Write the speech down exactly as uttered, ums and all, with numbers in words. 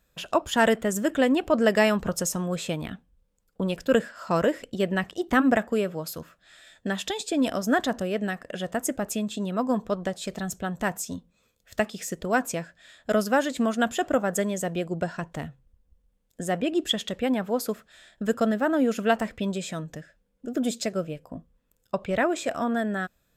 Obszary te zwykle nie podlegają procesom łysienia. U niektórych chorych jednak i tam brakuje włosów. Na szczęście nie oznacza to jednak, że tacy pacjenci nie mogą poddać się transplantacji. W takich sytuacjach rozważyć można przeprowadzenie zabiegu B H T. Zabiegi przeszczepiania włosów wykonywano już w latach pięćdziesiątych dwudziestego wieku. Opierały się one na